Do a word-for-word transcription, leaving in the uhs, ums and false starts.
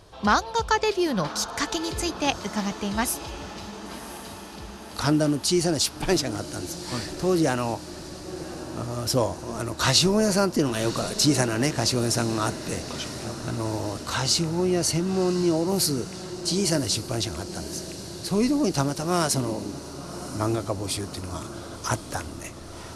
漫画家デビューのきっかけについて伺っています。神田の小さな出版社があったんです、はい、当時あのあそうあの貸本屋さんっていうのがよく小さなね貸本屋さんがあって、あの貸本屋専門に卸す小さな出版社があったんです。そういうところにたまたまその漫画家募集っていうのがあったんで、